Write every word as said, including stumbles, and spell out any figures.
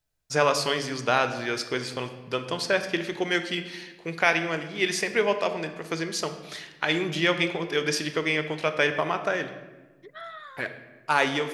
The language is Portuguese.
As relações e os dados e as coisas foram dando tão certo que ele ficou meio que com carinho ali e eles sempre voltavam nele pra fazer missão. Aí um dia alguém, eu decidi que alguém ia contratar ele pra matar ele. É. Aí eu